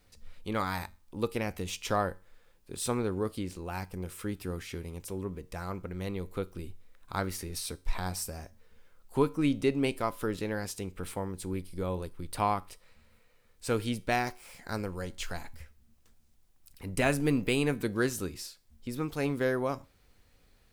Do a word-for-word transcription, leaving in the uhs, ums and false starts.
You know, I looking at this chart, some of the rookies lack in the free throw shooting. It's a little bit down, but Immanuel Quickley obviously has surpassed that. Quickley did make up for his interesting performance a week ago, like we talked. So he's back on the right track. Desmond Bane of the Grizzlies. He's been playing very well.